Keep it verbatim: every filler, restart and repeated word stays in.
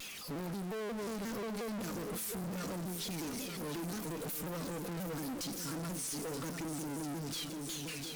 olina ogenda okufuna obukiri olina okufuba okulaba nti amazzi ogapima bulungi